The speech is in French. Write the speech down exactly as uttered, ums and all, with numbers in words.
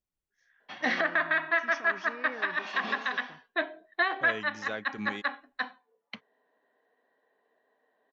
euh, tout changer euh, de son passé, quoi. Exactement.